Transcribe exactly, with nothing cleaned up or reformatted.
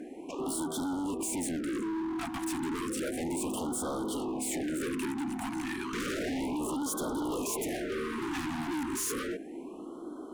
Viking saison deux, à partir de mardi à vingt-deux heures trente-cinq, sur Nouvelle-Calédonie Première. Les nouveaux mystères de l'Ouest.